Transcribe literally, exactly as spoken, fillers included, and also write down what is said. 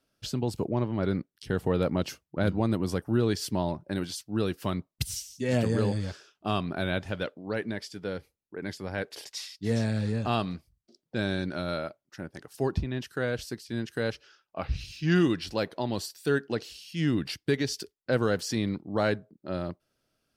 symbols, but one of them I didn't care for that much. I had one that was like really small and it was just really fun. Yeah, yeah, real, yeah, yeah. Um, and I'd have that right next to the right next to the hat. Yeah, yeah. Um, then uh, I'm trying to think, a fourteen inch crash, sixteen inch crash, a huge, like almost third, like huge, biggest ever I've seen ride uh